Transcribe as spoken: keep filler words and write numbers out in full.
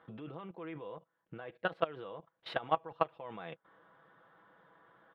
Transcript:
উদ্বোধন কৰিব নাট্যাচাৰ্য শ্যামাপ্ৰসাদ শৰ্মাই।